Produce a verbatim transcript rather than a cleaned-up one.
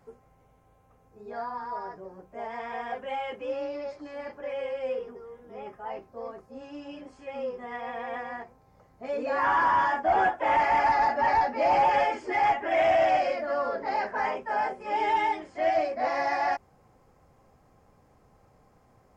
Я до тебе більш не прийду, нехай хтось інший йде. Я до тебе більш не прийду, нехай хтось інший йде.